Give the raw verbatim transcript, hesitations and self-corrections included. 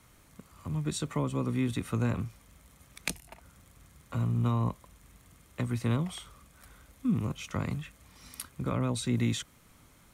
I'm a bit surprised why they've used it for them and not everything else. Hmm, that's strange. We've got our L C D